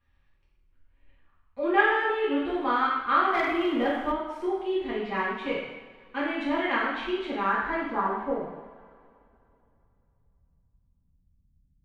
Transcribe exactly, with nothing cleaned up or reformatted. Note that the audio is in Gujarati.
ઉનાળાની ઋતુમાં આ નદી લગભગ સૂકી થઈ જાય છે અને ઝરણા છીછરા થઈ જાય છે.